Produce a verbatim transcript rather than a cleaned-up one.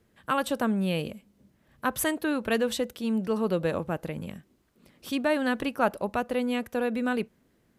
Ale čo tam nie je? Absentujú predovšetkým dlhodobé opatrenia. Chýbajú napríklad opatrenia, ktoré by mali